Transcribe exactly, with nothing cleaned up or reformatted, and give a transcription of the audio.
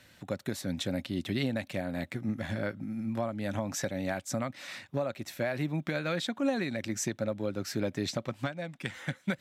köszöntsenek így, hogy énekelnek, valamilyen hangszeren játszanak. Valakit felhívunk például, és akkor eléneklik szépen a boldog születésnapot. Már nem kell,